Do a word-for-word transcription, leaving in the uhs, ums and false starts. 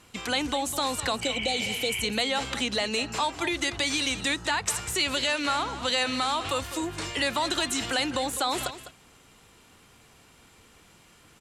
Plein de bon sens quand Corbeil vous fait ses meilleurs prix de l'année. En plus de payer les deux taxes, c'est vraiment, vraiment pas fou. Le vendredi plein de bon sens,